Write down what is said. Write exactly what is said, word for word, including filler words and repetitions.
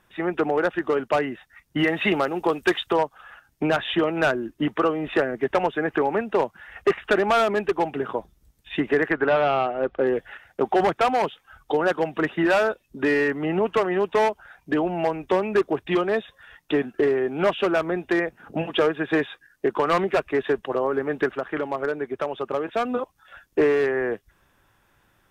crecimiento demográfico del país y encima en un contexto nacional y provincial en el que estamos en este momento, extremadamente complejo. Si querés que te la haga, eh, ¿cómo estamos? Con una complejidad de minuto a minuto de un montón de cuestiones que eh, no solamente muchas veces es económica, que es el, probablemente el flagelo más grande que estamos atravesando, eh,